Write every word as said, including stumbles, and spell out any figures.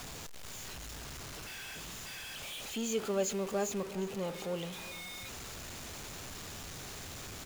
физика восьмой класс магнитное поле